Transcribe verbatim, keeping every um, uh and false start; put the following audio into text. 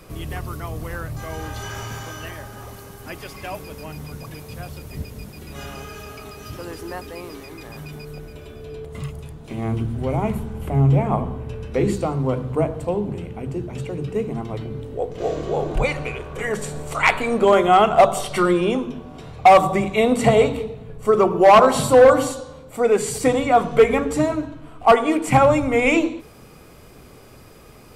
You never know where it goes from there. I just dealt with one for in Chesapeake. Uh, so there's methane in that. And what I found out, based on what Brett told me, I did. I started digging. I'm like, whoa, whoa, whoa, wait a minute. There's fracking going on upstream of the intake for the water source for the city of Binghamton? Are you telling me